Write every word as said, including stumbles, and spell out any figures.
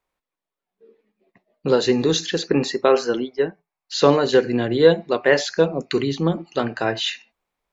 Les indústries principals de l'illa són la jardineria, la pesca, el turisme i l'encaix.